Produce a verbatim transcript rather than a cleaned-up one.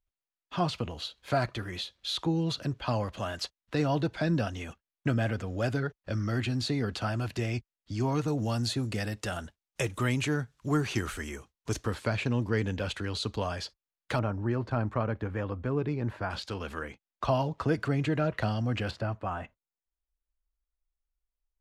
Hospitals, factories, schools, and power plants, they all depend on you. No matter the weather, emergency, or time of day, you're the ones who get it done. At Grainger, we're here for you with professional-grade industrial supplies. Count on real-time product availability and fast delivery. Call, click Grainger dot com, or just stop by.